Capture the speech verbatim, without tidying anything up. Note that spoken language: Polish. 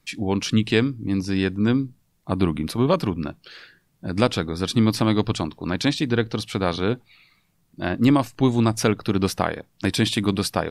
łącznikiem między jednym a drugim, co bywa trudne. Dlaczego? Zacznijmy od samego początku. Najczęściej dyrektor sprzedaży nie ma wpływu na cel, który dostaje. Najczęściej go dostaje.